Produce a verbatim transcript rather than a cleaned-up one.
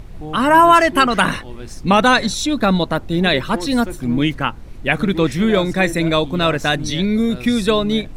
現れたのだ。まだいっしゅうかんも経っていないはちがつむいか、ヤクルトじゅうよんかい戦が行われた神宮球場に